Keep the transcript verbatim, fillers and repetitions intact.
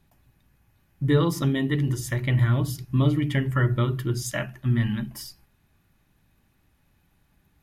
Bills amended in the second house must return for a vote to accept amendments.